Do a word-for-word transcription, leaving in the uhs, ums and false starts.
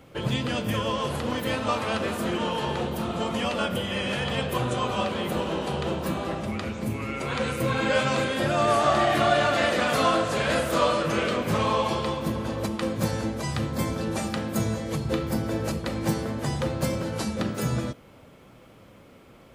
El niño Dios muy bien lo agradeció, comió la miel y el poncho lo abrigó. Que lo vio y hoy a medianoche el sol relumbró.